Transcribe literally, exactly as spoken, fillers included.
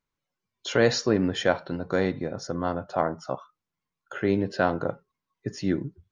Tréaslaím na seachtain na Gaeilge as a mbaineann tarrantach, croí na teanga, Shibhiú.